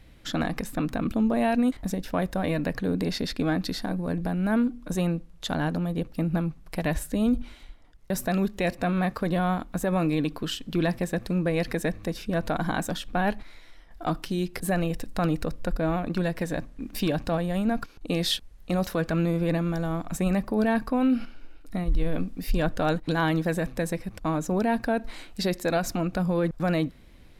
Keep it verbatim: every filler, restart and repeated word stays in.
Elkezdtem templomba járni. Ez egyfajta érdeklődés és kíváncsiság volt bennem. Az én családom egyébként nem keresztény. Aztán úgy tértem meg, hogy a, az evangélikus gyülekezetünkbe érkezett egy fiatal házaspár, akik zenét tanítottak a gyülekezet fiataljainak, és én ott voltam nővéremmel az énekórákon, egy fiatal lány vezette ezeket az órákat, és egyszer azt mondta, hogy van egy